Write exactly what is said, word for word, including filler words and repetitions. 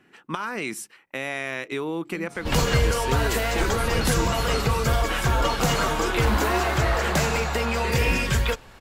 Mas, é, eu queria perguntar pra você...